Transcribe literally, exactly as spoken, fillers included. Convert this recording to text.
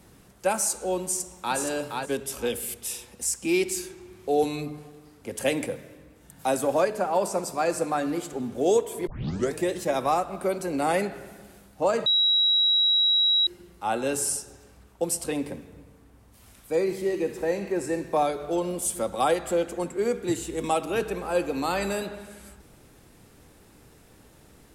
das uns alle betrifft. Es geht um Getränke. Also heute ausnahmsweise mal nicht um Brot, wie man in der Kirche erwarten könnte. Nein, heute geht alles ums Trinken. Welche Getränke sind bei uns verbreitet und üblich in Madrid im Allgemeinen?